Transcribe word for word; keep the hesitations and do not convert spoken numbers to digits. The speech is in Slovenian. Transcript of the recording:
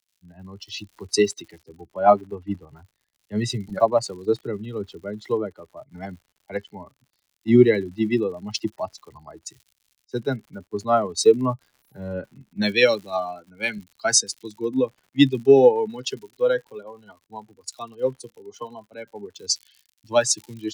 ne nočeš iti po cesti, ker te bo pa ja kdo videl, ne. Ja, mislim, kaj pa se bo zdaj spremenilo, če bo en človek ali pa, ne vem, recimo, jurja ljudi videl, da imaš ti packo na majici. Saj te ne poznajo osebno, ne vejo, da, ne vem, kaj se je sploh zgodilo, videl bo, mogoče bo kdo rekel, Leonija, ima popackano jopico, pa bo šel naprej, pa bo čez dvajset sekund že